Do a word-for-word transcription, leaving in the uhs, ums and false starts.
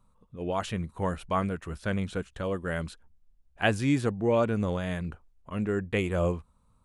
the Washington correspondents were sending such telegrams as these abroad in the land under date of